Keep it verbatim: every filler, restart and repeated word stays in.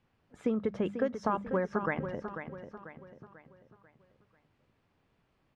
seem to take good software for granted.